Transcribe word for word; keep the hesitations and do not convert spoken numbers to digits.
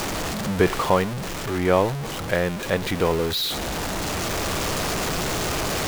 Bitcoin, Rial, and N T dollars.